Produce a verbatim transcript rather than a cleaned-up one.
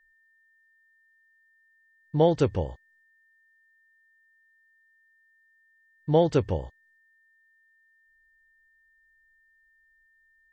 Multiple. Multiple.